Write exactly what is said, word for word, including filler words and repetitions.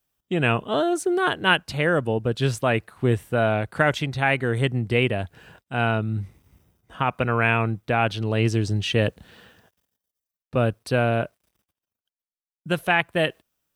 you know, uh, it's not not terrible, but just like with uh, Crouching Tiger, Hidden Data, um, hopping around, dodging lasers and shit. But uh, the fact that